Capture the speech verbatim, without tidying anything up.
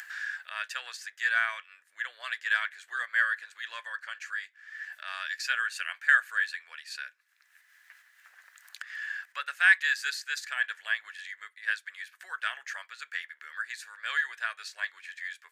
uh, tell us to get out, and we don't want to get out because we're Americans, we love our country, uh, et cetera, et cetera. I'm paraphrasing what he said. But the fact is, this this kind of language has been used before. Donald Trump is a baby boomer. He's familiar with how this language is used before.